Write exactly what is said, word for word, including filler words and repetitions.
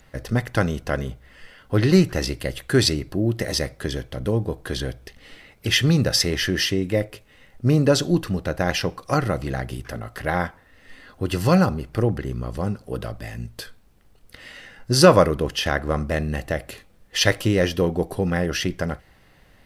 megtanítani, hogy létezik egy középút ezek között a dolgok között, és mind a szélsőségek, mind az útmutatások arra világítanak rá, hogy valami probléma van odabent. Zavarodottság van bennetek, sekélyes dolgok homályosítanak,